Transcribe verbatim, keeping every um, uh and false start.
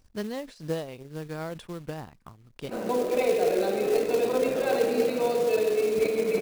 The next day, the guards were back on the gate.